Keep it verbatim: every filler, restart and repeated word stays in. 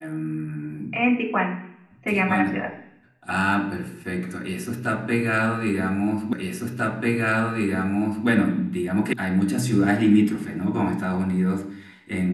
Em, En Tijuana, se llama la Tijuana. ciudad. Ah, perfecto. Y eso está pegado, digamos, eso está pegado, digamos, bueno, digamos que hay muchas ciudades limítrofes, ¿no? Con Estados Unidos